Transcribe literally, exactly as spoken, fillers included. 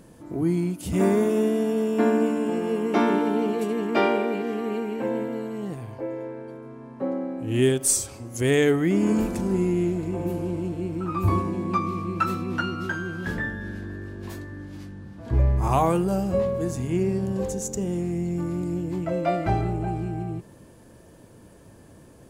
We care. It's very clear. Our love is here to stay.